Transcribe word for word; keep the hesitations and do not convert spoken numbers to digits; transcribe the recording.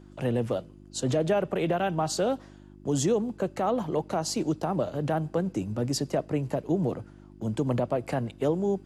relevan. Sejajar peredaran masa, muzium kekal lokasi utama dan penting bagi setiap peringkat umur untuk mendapatkan ilmu